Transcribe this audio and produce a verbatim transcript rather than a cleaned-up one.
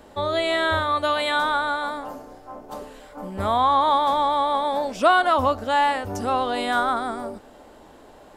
Rien de rien. Non, je ne regrette rien.